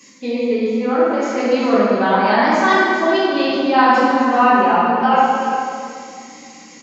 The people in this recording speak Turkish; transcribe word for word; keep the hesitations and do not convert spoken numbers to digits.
Keyifle izliyorum ve seviyorum da. Yani sanki Turing'e ihtiyacımız var ya. Bu da